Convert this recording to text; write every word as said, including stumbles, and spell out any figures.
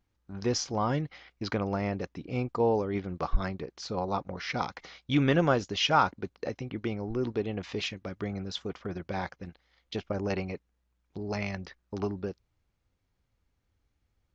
this line is going to land at the ankle or even behind it, so a lot more shock. You minimize the shock, but I think you're being a little bit inefficient by bringing this foot further back than just by letting it land a little bit.